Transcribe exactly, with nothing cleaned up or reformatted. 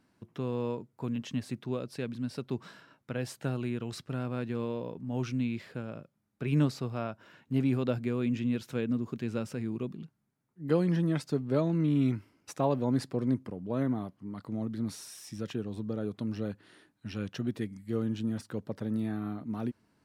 To konečne situácia, aby sme sa tu prestali rozprávať o možných prínosoch a nevýhodách geoinžinierstva, jednoducho tie zásahy urobili? Geoinžinierstvo je veľmi, stále veľmi sporný problém a ako mohli by sme si začať rozoberať o tom, že, že čo by tie geoinžinierské opatrenia mali